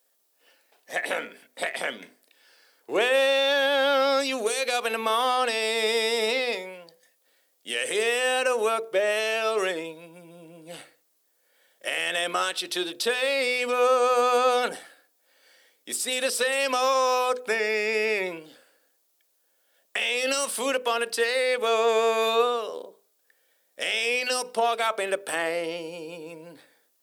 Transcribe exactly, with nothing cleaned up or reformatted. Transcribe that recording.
Well, you wake up in the morning, you hear the work bell ring, and they march you to the table. You see the same old thing. Ain't no food up on the table. Ain't no pork up in the pan.